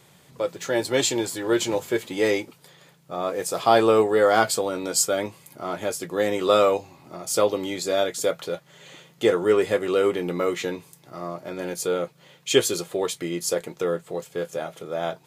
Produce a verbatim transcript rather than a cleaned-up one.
but the transmission is the original fifty-eight. Uh, it's a high-low rear axle in this thing. Uh, it has the granny low. Uh, seldom use that except to get a really heavy load into motion. Uh, and then it's a shifts as a four-speed, second, third, fourth, fifth after that.